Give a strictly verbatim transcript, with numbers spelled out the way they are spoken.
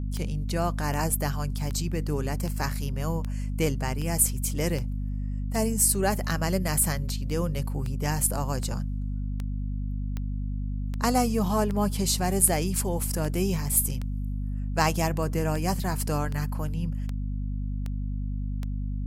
که اینجا غرض دهانکجی به دولت فخیمه و دلبری از هیتلره. در این صورت عمل نسنجیده و نکوهیده است آقا جان. علیه حال ما کشور ضعیف و افتاده‌ای هستیم و اگر با درایت رفتار نکنیم